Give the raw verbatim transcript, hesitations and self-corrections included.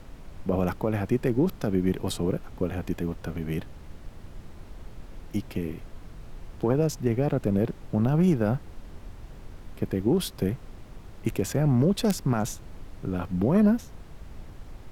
bajo las cuales a ti te gusta vivir o sobre las cuales a ti te gusta vivir, y que puedas llegar a tener una vida que te guste y que sean muchas más las buenas